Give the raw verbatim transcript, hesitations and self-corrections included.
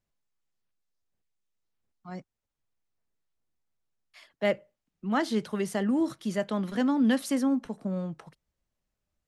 Ouais. Ben, moi, j'ai trouvé ça lourd qu'ils attendent vraiment neuf saisons pour qu'on pour